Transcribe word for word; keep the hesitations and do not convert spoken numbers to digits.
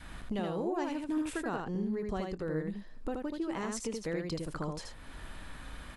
"No, I have not forgotten," replied the bird, "but what you ask is very difficult."